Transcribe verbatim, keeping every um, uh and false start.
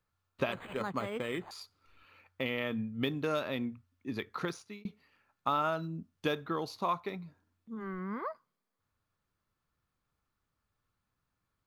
That's just my, my face. face. And Minda and, is it Christy on Dead Girls Talking? Hmm.